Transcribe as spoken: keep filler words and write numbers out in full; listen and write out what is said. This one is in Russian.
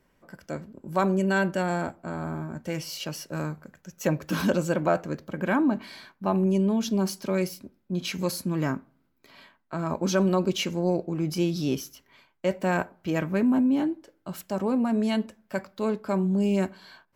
Как-то вам не надо, а, это я сейчас а, как-то тем, кто разрабатывает программы, вам не нужно строить ничего с нуля. А, уже много чего у людей есть. Это первый момент. Второй момент, как только мы